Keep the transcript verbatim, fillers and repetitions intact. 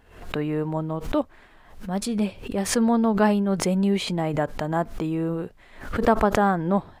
というものと、マジで安物買いの銭失いだったなっていうにパターンの